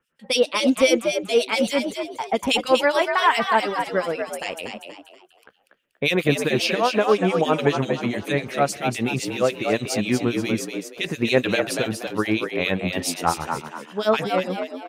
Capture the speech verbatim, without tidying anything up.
they ended they ended a takeover like that, I thought it was really exciting. Anakin says, Sean, knowing you WandaVision will be your thing, trust me, Denise, if you like the M C U movies, get to the end of episode three and decide. Will do.